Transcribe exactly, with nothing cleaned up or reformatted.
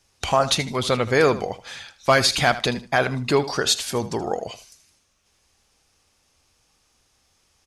Ponting was unavailable. Vice-captain Adam Gilchrist filled the role.